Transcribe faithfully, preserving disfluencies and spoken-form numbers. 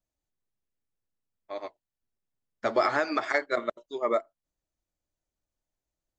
اه. طب اهم حاجه جربتوها بقى؟